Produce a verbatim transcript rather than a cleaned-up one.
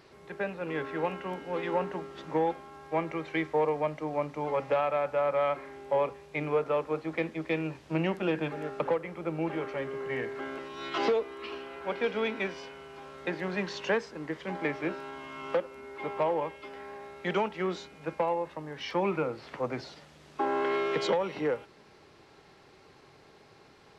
Depends on you. If you want to, well, you want to go one, two, three, four, or one, two, one, two, or dara, dara, or inwards, outwards, you can you can manipulate it according to the mood you're trying to create. So, what you're doing is is using stress in different places, but the power, you don't use the power from your shoulders for this. It's all here.